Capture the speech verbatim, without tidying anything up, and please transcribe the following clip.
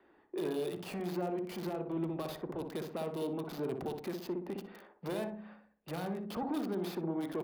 iki yüzer üç yüzer bölüm başka podcastlerde olmak üzere podcast çektik ve yani çok özlemişim bu mikrofonu.